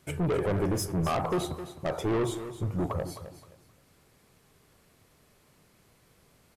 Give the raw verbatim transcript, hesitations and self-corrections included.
der Evangelisten Markus, Matthäus und Lukas.